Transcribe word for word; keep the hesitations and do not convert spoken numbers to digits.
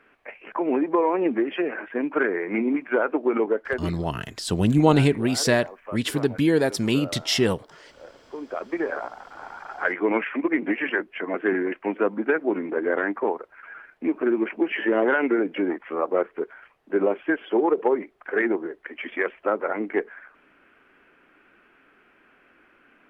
Il Comune di Bologna invece ha sempre minimizzato quello che accade. Unwind. So when you want to hit reset, reach for the beer that's made to chill. Contabile ha riconosciuto che invece c'è, c'è una serie di responsabilità che vuole indagare ancora. Io credo che su questo ci sia una grande leggerezza da parte dell'assessore, poi credo che, che ci sia stata anche